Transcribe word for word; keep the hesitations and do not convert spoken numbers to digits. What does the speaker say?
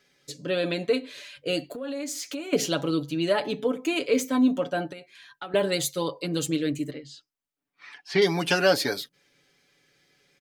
Brevemente, eh, ¿cuál es, qué es la productividad y por qué es tan importante hablar de esto en dos mil veintitrés? Sí, muchas gracias.